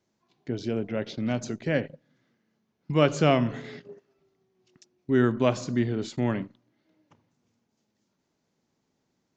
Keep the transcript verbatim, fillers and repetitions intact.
goes the other direction, that's okay. But um, we were blessed to be here this morning.